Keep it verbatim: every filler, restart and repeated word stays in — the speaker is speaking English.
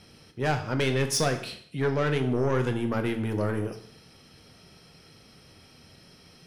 Yeah, I mean, it's like you're learning more than you might even be learning